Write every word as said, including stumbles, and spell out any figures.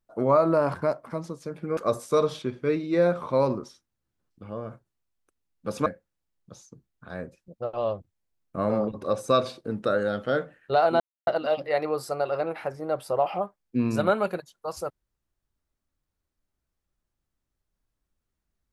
ولا خ... خمسة وتسعين في المية ما أثرش فيا خالص. اللي هو بس ما بس عادي. اه. هو اه. ما تأثرش أنت يعني فاهم. لا انا الأغ- يعني بص، انا الاغاني الحزينه بصراحه امم. زمان ما كانتش بتاثر